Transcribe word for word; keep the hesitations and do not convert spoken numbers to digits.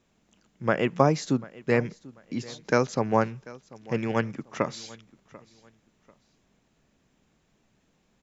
My advice to them is to tell someone, anyone you trust.